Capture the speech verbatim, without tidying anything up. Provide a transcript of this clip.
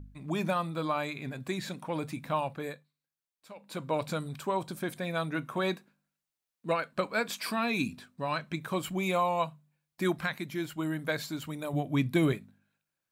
with underlay in a decent quality carpet, top to bottom, twelve to fifteen hundred quid. Right, but that's trade, right? Because we are deal packagers, we're investors, we know what we're doing.